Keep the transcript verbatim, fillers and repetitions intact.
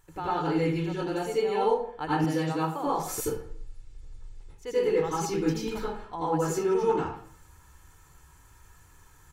par les dirigeants de la C E D E A O un usage de la force. C'était les principaux titres envoyés au journal.